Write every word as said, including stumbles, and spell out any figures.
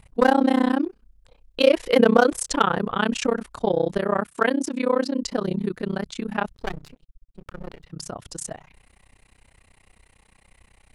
Well, ma'am, if in a month's time I'm short of coal, there are friends of yours in Tilling who can let you have plenty, he permitted himself to say.